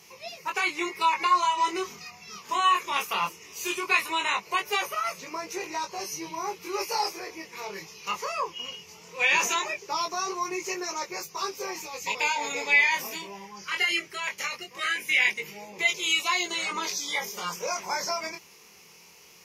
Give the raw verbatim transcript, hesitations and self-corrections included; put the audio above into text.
Ata yum काटना लावन पाँच पाँच सास सुजु कैसे मना पचास सास जिमन छ यातस युवान तीस सास रखी खारे हां ओया सम ताबाल वोनी छ मेरा केस पाँच सौ सास ता वन बयासु अदा यम काट था को पाँच से आते बेकी इजाई नहीं मशी सास ए भाई साहब